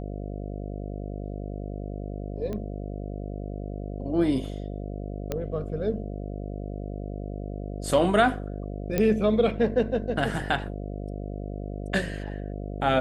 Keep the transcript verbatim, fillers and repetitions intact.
¿Eh? Uy. Está muy fácil, ¿eh? ¿Sombra? Sí, sombra.